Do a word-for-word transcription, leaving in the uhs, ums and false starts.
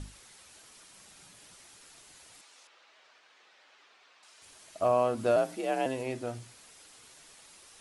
اه، ده في اغاني ايه ده؟